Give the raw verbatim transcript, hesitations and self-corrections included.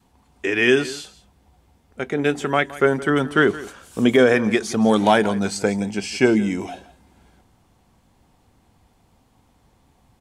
It is a condenser microphone through and through. Let me go ahead and get some more light on this thing and just show you.